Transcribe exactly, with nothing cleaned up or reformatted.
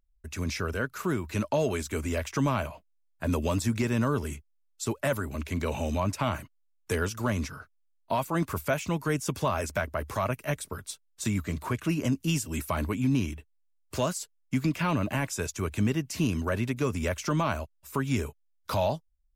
to ensure their crew can always go the extra mile, and the ones who get in early so everyone can go home on time. There's Grainger, offering professional-grade supplies backed by product experts so you can quickly and easily find what you need. Plus, you can count on access to a committed team ready to go the extra mile for you. Call,